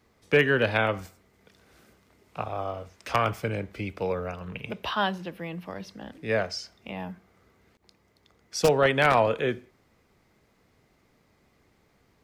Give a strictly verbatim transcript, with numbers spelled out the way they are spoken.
bigger to have uh, confident people around me. The positive reinforcement. Yes. Yeah. So right now, it